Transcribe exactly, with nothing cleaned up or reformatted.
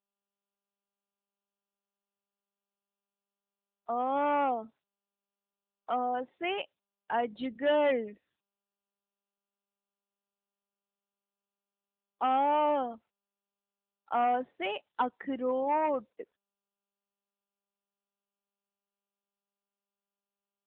अ अ से अजगर। अ अ से अखरोट।